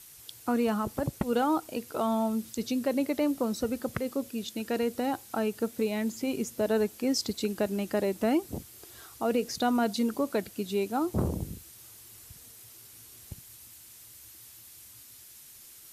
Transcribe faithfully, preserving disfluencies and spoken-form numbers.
और यहाँ पर पूरा एक स्टिचिंग करने के टाइम कौन सा भी कपड़े को खींचने का रहता है और एक फ्री हैंड से इस तरह रख के स्टिचिंग करने का रहता है और एक्स्ट्रा मार्जिन को कट कीजिएगा।